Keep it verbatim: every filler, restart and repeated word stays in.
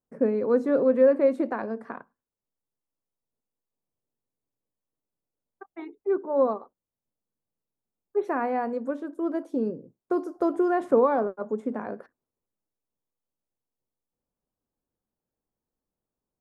可以，我觉我觉得可以去打个卡。没去过，为啥呀？你不是住的挺都都住在首尔了，不去打个卡？